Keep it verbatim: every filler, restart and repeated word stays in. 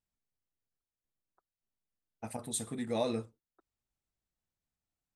Ha fatto un sacco di gol.